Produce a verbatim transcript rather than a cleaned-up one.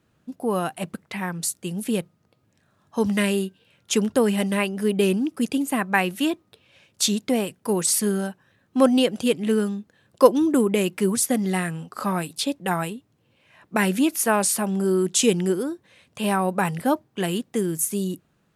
của Epoch Times tiếng Việt. Hôm nay, chúng tôi hân hạnh gửi đến quý thính giả bài viết Trí tuệ cổ xưa, một niệm thiện lương cũng đủ để cứu dân làng khỏi chết đói. Bài viết do Song Ngư chuyển ngữ theo bản gốc lấy từ The